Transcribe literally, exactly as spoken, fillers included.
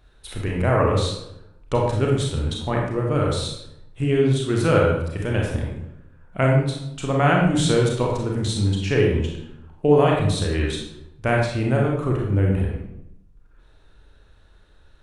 As for being garrulous, Doctor Livingstone is quite the reverse. He is reserved, if anything. And to the man who says Doctor Livingstone has changed, all I can say is that he never could have known him.